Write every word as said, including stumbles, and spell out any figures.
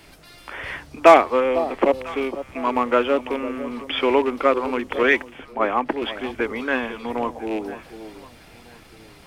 Da, de fapt m-am angajat un psiholog în cadrul unui proiect mai amplu scris de mine în urmă cu